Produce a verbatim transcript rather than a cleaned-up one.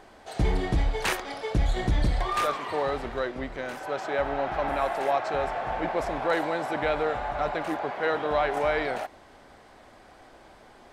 Session four, it was a great weekend, especially everyone coming out to watch us. We put some great wins together. I think we prepared the right way. And